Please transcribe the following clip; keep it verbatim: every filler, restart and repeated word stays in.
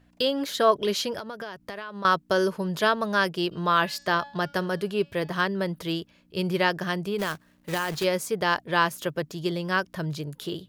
ꯏꯪ ꯁꯣꯛ ꯂꯤꯁꯤꯡ ꯑꯃꯒ ꯇꯔꯥꯃꯥꯄꯜ ꯍꯨꯝꯗ꯭ꯔꯥꯃꯉꯥꯒꯤ ꯃꯥꯔꯆꯇ ꯃꯇꯝ ꯑꯗꯨꯒꯤ ꯄ꯭ꯔꯙꯥꯟ ꯃꯟꯇ꯭ꯔꯤ ꯏꯟꯗꯤꯔꯥ ꯒꯥꯟꯙꯤꯅ ꯔꯥꯖ꯭ꯌ ꯑꯁꯤꯗ ꯔꯥꯁꯇ꯭ꯔꯄꯇꯤꯒꯤ ꯂꯩꯉꯥꯛ ꯊꯝꯖꯤꯟꯈꯤ꯫